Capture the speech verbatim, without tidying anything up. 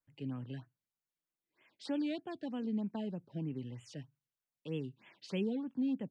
markkinoilla. Se oli epätavallinen päivä Ponyvillessä. Ei, se ei ollut niitä